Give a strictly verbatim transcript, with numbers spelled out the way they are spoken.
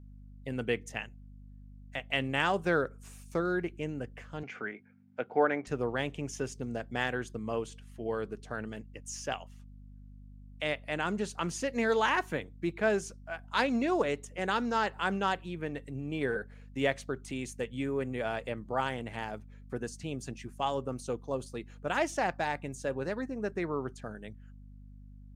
in the Big Ten. And now they're third in the country, according to the ranking system that matters the most for the tournament itself. And I'm just, I'm sitting here laughing because I knew it, and I'm not, I'm not even near the expertise that you and uh, and Brian have for this team since you followed them so closely. But I sat back and said, with everything that they were returning,